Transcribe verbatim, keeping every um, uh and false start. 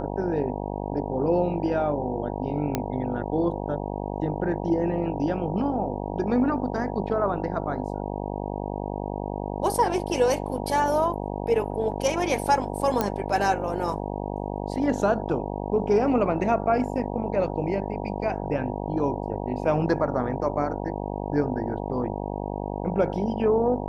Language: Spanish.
de, de Colombia o aquí en, en la costa, siempre tienen, digamos, no, me imagino que usted ha escuchado la bandeja paisa. Vos sabés que lo he escuchado, pero como que hay varias formas de prepararlo, ¿no? Sí, exacto, porque digamos, la bandeja paisa es como que la comida típica de Antioquia, que es un departamento aparte de donde yo estoy. Por ejemplo, aquí yo